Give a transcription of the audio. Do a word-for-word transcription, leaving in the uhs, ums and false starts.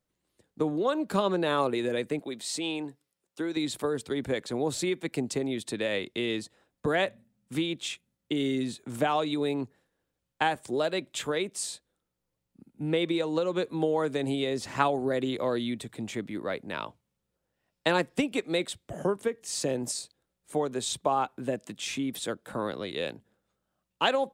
The one commonality that I think we've seen through these first three picks, and we'll see if it continues today, is Brett Veach is valuing athletic traits maybe a little bit more than he is how ready are you to contribute right now. And I think it makes perfect sense for the spot that the Chiefs are currently in. I don't